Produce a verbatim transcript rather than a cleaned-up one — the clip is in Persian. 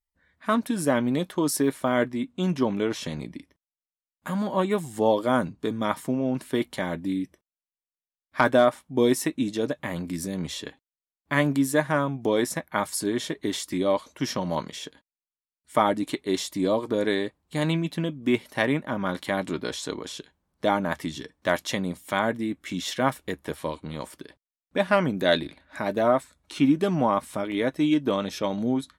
هم تو زمینه توسعه فردی این جمله رو شنیدید. اما آیا واقعاً به مفهوم اون فکر کردید؟ هدف باعث ایجاد انگیزه میشه. انگیزه هم باعث افزایش اشتیاق تو شما میشه. فردی که اشتیاق داره یعنی میتونه بهترین عملکرد رو داشته باشه. در نتیجه در چنین فردی پیشرفت اتفاق میفته. به همین دلیل هدف کلید موفقیت یه دانش آموز